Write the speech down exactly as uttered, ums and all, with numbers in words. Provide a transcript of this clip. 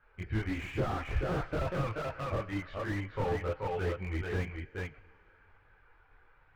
through the shock of the extreme cold, that's all they can think.